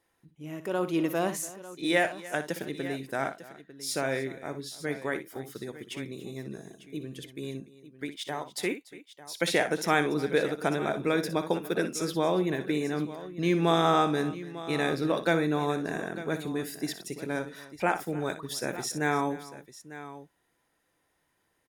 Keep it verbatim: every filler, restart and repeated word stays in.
Yeah, good old universe. Yeah, I definitely believe that. So I was very grateful for the opportunity and uh, even just being reached out to. Especially at the time, it was a bit of a kind of like blow to my confidence as well. You know, being a new mum and you know, there's a lot going on. Uh, working with this particular platform, work with ServiceNow.